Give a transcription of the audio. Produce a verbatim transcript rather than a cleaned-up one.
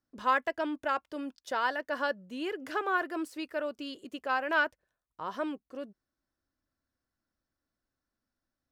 भाटकं प्राप्तुं चालकः दीर्घमार्गं स्वीकरोति इति कारणात् अहं क्रुद्धः।